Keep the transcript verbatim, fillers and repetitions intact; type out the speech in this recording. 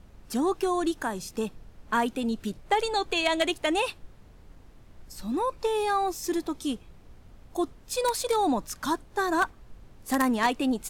状況を理解して相手にぴったりの提案ができたね。その提案をするとき、こっちの資料も使ったら、さらに相手に伝